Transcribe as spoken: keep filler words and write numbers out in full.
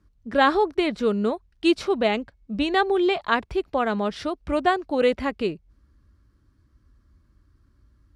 গ্রাহকদের জন্য কিছু ব্যাঙ্ক বিনামূল্যে আর্থিক পরামর্শ প্রদান করে থাকে।